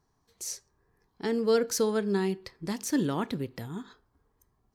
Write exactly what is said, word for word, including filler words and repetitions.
And works overnight. That's a lot, Vita.